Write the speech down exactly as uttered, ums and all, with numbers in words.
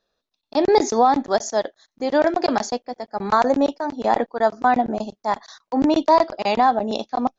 އެންމެ ޒުވާން ދުވަސްވަރު ދިރިއުޅުމުގެ މަސައްކަތަކަށް މާލެމީކަން ހިޔާރުކުރައްވާނެ މޭހެއްތައި އުއްމީދާއެކު އޭނާ ވަނީ އެކަމަށް